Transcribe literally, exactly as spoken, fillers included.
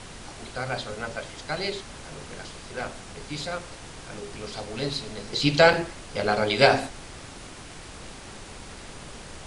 ajustar las ordenanzas fiscales a lo que la sociedad precisa, a lo que los abulenses necesitan y a la realidad